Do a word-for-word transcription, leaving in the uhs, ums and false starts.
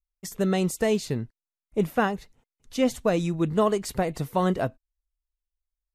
to the main station. In fact, just where you would not expect to find a